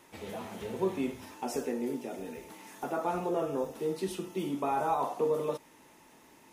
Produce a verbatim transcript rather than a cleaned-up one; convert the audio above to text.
होतील असं त्यांनी विचारलेलं आहे. आता पहा मुलांनो, त्यांची सुट्टी बारा ऑक्टोबरला